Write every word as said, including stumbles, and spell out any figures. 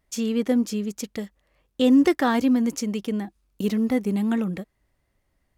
ജീവിതം ജീവിച്ചിട്ട് എന്ത് കാര്യമെന്ന് ചിന്തിക്കുന്ന ഇരുണ്ട ദിനങ്ങളുണ്ട്.